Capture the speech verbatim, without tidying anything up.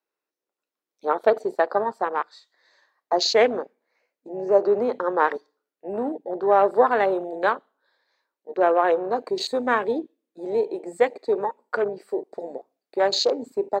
Et en fait, c'est ça, comment ça marche? Hachem, il nous a donné un mari. Nous, on doit avoir la émouna, on doit avoir la émouna que ce mari, il est exactement comme il faut pour moi. Que Hachem, il ne s'est pas